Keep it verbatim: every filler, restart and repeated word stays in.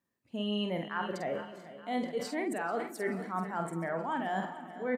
pain and appetite. And it turns out certain compounds in marijuana work